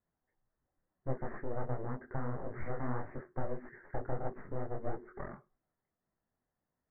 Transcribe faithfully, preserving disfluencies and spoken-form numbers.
Nowa chwilowa matka obżerała się w palcach swego obcego dziecka.